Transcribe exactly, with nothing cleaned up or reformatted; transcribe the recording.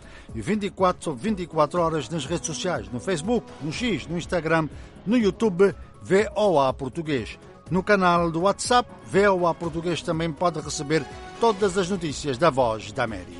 E vinte e quatro sobre vinte e quatro horas nas redes sociais, no Facebook, no X, no Instagram, no YouTube, V O A Português. No canal do WhatsApp, V O A Português também pode receber todas as notícias da Voz da América.